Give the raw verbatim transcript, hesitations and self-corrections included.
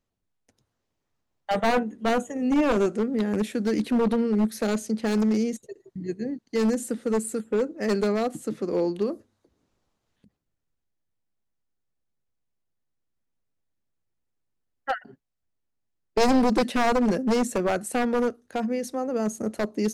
Ya ben ben seni niye aradım? Yani şurada iki modum yükselsin, kendimi iyi hissedeyim dedim. Yine sıfıra sıfır, elde var sıfır oldu. Benim burada kârım ne? Neyse, hadi sen bana kahve ısmarla, ben sana tatlıyı